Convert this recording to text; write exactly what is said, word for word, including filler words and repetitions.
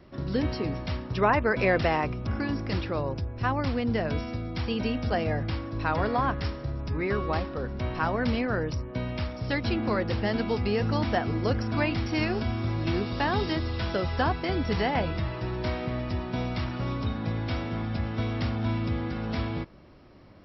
Bluetooth, driver airbag, cruise control, power windows, C D player, power locks, rear wiper, power mirrors. Searching for a dependable vehicle that looks great too? You found it, so stop in today.